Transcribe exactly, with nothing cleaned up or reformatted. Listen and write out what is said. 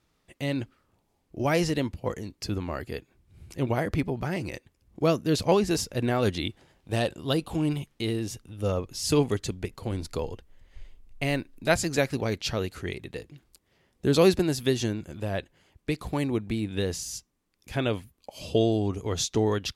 And why is it important to the market? And why are people buying it? Well, there's always this analogy that Litecoin is the silver to Bitcoin's gold. And that's exactly why Charlie created it. There's always been this vision that Bitcoin would be this kind of hold or storage